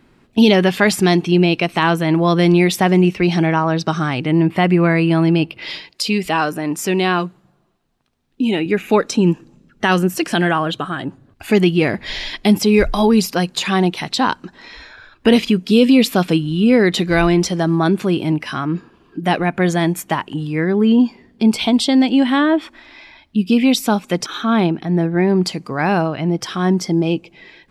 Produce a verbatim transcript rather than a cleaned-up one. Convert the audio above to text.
you know, the first month you make a thousand, well, then you're seven thousand three hundred dollars behind. And in February, you only make two thousand. So now, you know, you're fourteen thousand six hundred dollars behind for the year. And so you're always like trying to catch up. But if you give yourself a year to grow into the monthly income that represents that yearly intention that you have, you give yourself the time and the room to grow and the time to make